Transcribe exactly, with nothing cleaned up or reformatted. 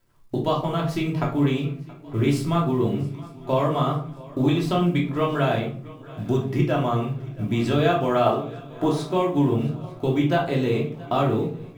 উপাসনা সিং ঠাকুৰী, ৰিশ্মা গুৰুং, কৰ্মা, উইলছন বিক্ৰম ৰায়, বুদ্ধি তামাং, বিজয়া বৰাল, পুষ্কৰ গুৰুং, কবিতা এলে আৰু